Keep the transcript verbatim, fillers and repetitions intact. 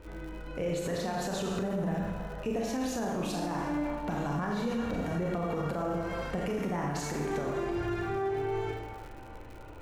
És deixar-se sorprendre i deixar-se arrossegar per la màgia, però també pel control d'aquest gran escriptor.